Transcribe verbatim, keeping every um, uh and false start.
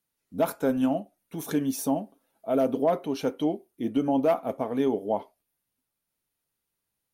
D'Artagnan, tout frémissant, alla droit au château et demanda à parler au roi.